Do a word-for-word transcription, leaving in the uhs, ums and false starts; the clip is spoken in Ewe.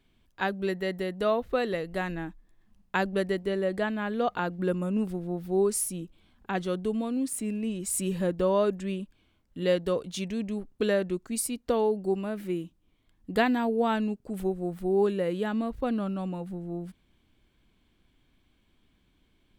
Agbledededɔwɔƒe le Ghana. Agbledede le Ghana lɔ agblemenu vovovowo si adzɔdomenu si li si he dɔwɔɖoe le dziɖuɖu kple ɖokuisitɔwo gome vɛ. Ghana wɔa nuku vovovowo le yame ƒe nɔnɔme vovovo.